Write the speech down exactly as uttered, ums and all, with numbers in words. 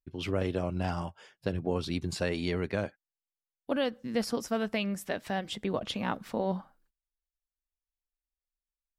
people's radar now than it was even, say, a year ago. What are the sorts of other things that firms should be watching out for?